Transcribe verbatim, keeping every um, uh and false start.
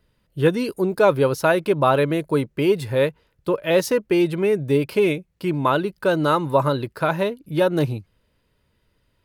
यदि उनका व्यवसाय के बारे में कोई पेज है, तो ऐसे पेज में देखें कि मालिक का नाम वहाँ लिखा है या नहीं।